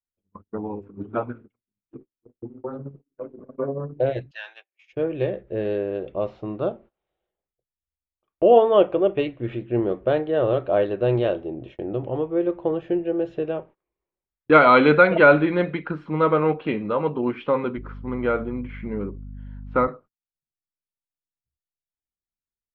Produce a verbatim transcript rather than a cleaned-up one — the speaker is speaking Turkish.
Evet yani şöyle e, aslında o onun hakkında pek bir fikrim yok. Ben genel olarak aileden geldiğini düşündüm. Ama böyle konuşunca mesela Ya aileden geldiğinin bir kısmına ben okeyim de ama doğuştan da bir kısmının geldiğini düşünüyorum. Sen